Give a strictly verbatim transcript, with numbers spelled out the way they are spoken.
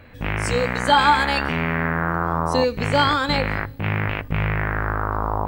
Supersonic, supersonic.